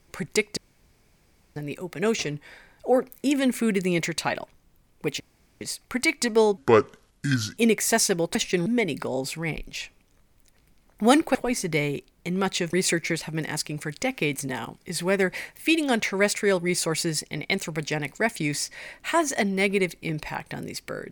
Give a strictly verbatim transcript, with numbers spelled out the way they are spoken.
predictable in the open ocean, or even food in the intertidal, which is predictable but is inaccessible to question many gulls range. One question twice a day, and much of researchers have been asking for decades now, is whether feeding on terrestrial resources and anthropogenic refuse has a negative impact on these birds.